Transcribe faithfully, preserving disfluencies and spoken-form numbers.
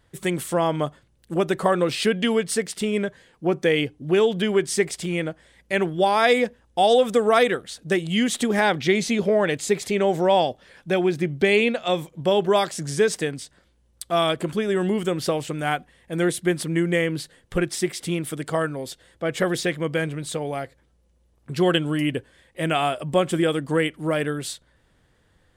Thing from what the Cardinals should do at sixteen, what they will do at sixteen, and why all of the writers that used to have J C Horn at sixteen overall, that was the bane of Bo Brock's existence, uh, completely removed themselves from that, and there's been some new names put at sixteen for the Cardinals by Trevor Sikkema, Benjamin Solak, Jordan Reed, and uh, a bunch of the other great writers.